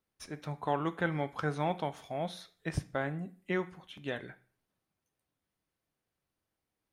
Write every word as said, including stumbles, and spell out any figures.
L'espèce est encore localement présente en France, Espagne et au Portugal.